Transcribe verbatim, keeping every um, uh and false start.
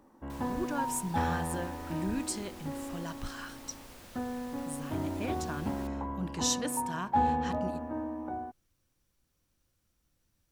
Rudolfs Nase glühte in voller Pracht. Seine Eltern und Geschwister hatten ihn